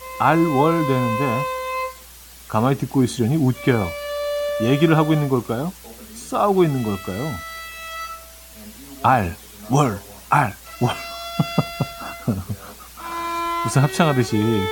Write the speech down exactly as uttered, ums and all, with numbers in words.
알월 되는데 가만히 듣고 있으려니 웃겨요. 얘기를 하고 있는 걸까요? 싸우고 있는 걸까요? 알, 월, 알, 월. 무슨 합창하듯이